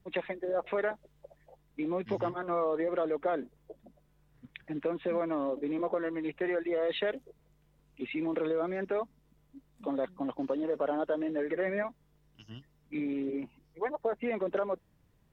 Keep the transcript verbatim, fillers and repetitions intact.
mucha gente de afuera y muy poca uh-huh. mano de obra local. Entonces, bueno, vinimos con el ministerio el día de ayer, hicimos un relevamiento con, la, con los compañeros de Paraná también del gremio, uh-huh. y, y bueno, fue así, encontramos